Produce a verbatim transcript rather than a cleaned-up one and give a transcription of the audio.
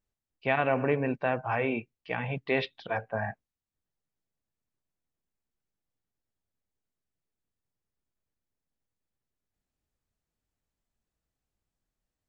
क्या रबड़ी मिलता है भाई, क्या ही टेस्ट रहता है।